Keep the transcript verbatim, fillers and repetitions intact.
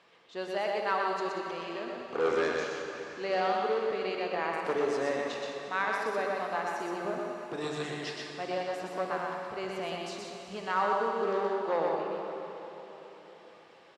José Aguinaldo de Oliveira. Presente. Leandro Pereira Gasca. Presente. Márcio Wellington da Silva. Presente. Mariana Safonato. Presente. Rinaldo Grou Golpe.